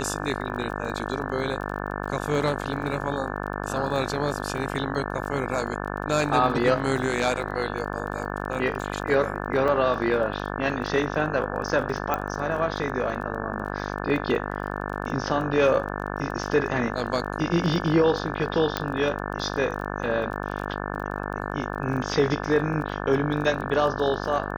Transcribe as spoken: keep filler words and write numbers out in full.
olmasın diye filmleri tercih ediyorum. Böyle kafa yoran filmlere falan zaman harcamazdım. Senin film böyle kafa yorar abi. Ne annem abi bugün ya, mü ölüyor, yarın mı ölüyor falan. Yani y- yor, yorar abi yorar. Yani şey sen de mesela biz sahne var şey diyor aynı zamanda. Diyor ki insan diyor ister hani yani bak, iyi, iyi olsun kötü olsun diyor işte e, sevdiklerinin ölümünden biraz da olsa